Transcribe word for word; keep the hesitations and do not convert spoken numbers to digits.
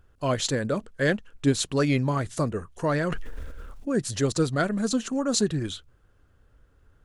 I stand up and, displaying my thunder, cry out, "It's just as Madam has assured us it is."